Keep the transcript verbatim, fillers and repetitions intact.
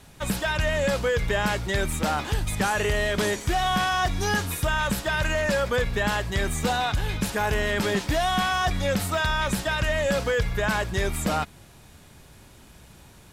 Скорее бы пятница, скорее бы пятница, скорее бы пятница, скорее бы пятница, скорее бы пятница.